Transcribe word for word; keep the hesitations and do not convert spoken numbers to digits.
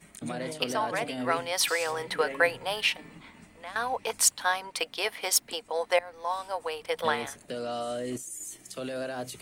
He's already grown Israel into a great nation. Now it's time to give his people their long-awaited land.